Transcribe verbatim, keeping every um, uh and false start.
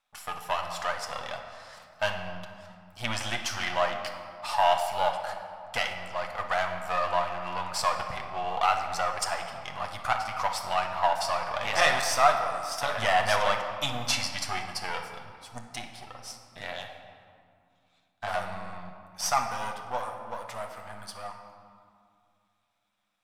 for the final strikes earlier, and he was literally like half lock, getting like around Wehrlein and alongside the pit wall as he was overtaking him. Like he practically crossed the line half sideways. Yeah, it was sideways. Totally. Yeah, and there were like inches between the two of them. It's ridiculous. Yeah. Um, Sam Bird, what what a drive from him as well.